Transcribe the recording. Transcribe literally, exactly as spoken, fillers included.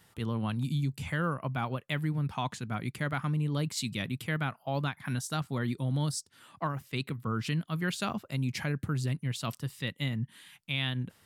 popular one. You, you care about what everyone talks about. You care about how many likes you get. You care about all that kind of stuff where you almost are a fake version of yourself and you try to present yourself to fit in. And